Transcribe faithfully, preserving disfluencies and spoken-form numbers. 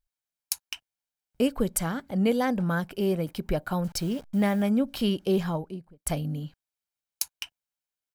Equator nĩ landmark ĩ Laikipia County na Nanyuki ĩ hau Equator-inĩ.